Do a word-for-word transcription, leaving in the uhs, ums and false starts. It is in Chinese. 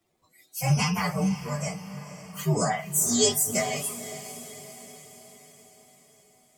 山南大东国的库尔基约基的儿子。